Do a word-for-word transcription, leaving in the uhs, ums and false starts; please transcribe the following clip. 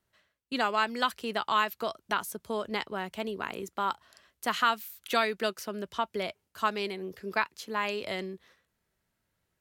you know, I'm lucky that I've got that support network anyways, but to have Joe Bloggs from the public come in and congratulate and